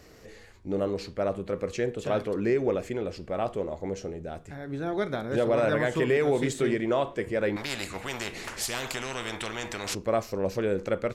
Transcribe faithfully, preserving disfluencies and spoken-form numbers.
non hanno superato il tre per cento, tra certo. l'altro l'E U alla fine l'ha superato o no? Come sono i dati? Eh, bisogna guardare, bisogna guardare perché anche l'E U ho visto sì, ieri notte che era in bilico, quindi se anche loro eventualmente non superassero la soglia del tre per cento